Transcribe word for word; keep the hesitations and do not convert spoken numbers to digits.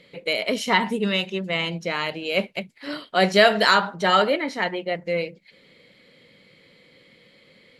कहते हैं शादी में कि बहन जा रही है। और जब आप जाओगे ना शादी करते हुए,